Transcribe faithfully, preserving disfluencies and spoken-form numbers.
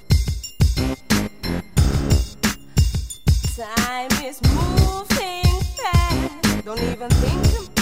Time is moving fast. Don't even think